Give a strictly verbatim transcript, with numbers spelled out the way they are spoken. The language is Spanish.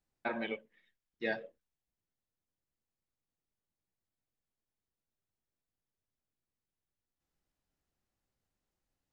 dármelo. Ya.